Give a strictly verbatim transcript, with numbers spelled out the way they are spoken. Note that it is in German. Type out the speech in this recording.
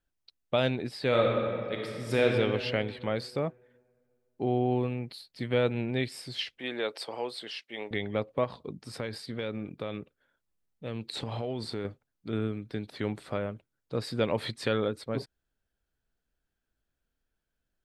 Bayern ist ja ex- sehr, sehr wahrscheinlich Meister. Und die werden nächstes Spiel ja zu Hause spielen gegen Gladbach. Und das heißt, sie werden dann ähm, zu Hause ähm, den Triumph feiern, dass sie dann offiziell als Meister